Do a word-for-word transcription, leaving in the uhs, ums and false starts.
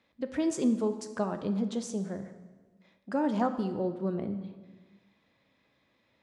The prince invoked God in addressing her. God help you, old woman.